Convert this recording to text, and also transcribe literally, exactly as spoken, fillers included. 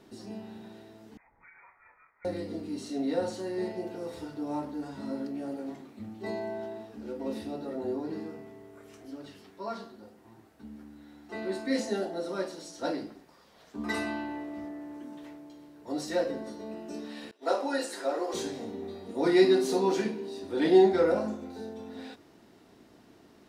Советники, семья советников Эдуарда Армянова, Любовь Федоровна и Ольга. Дочь, положи туда. То есть песня называется «Советник». Он сядет на поезд хороший, уедет служить в Ленинград.